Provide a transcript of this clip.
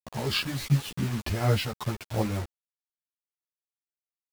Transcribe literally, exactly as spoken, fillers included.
ausschließlich militärischer Kontrolle.